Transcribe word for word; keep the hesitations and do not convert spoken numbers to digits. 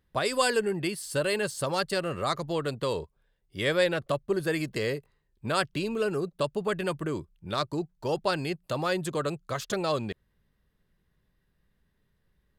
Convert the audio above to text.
పైవాళ్ళ నుండి సరైన సమాచారం రాకపోవడంతో ఏవైనా తప్పులు జరిగితే, నా టీమ్లను తప్పుపట్టినప్పుడు నాకు కోపాన్ని తమాయించుకోవడం కష్టంగా ఉంది.